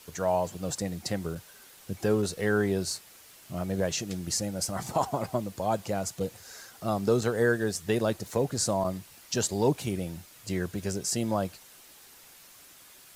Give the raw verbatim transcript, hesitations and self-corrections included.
draws with no standing timber, that those areas, uh, maybe I shouldn't even be saying this on, our, on the podcast, but um, those are areas they like to focus on just locating deer, because it seemed like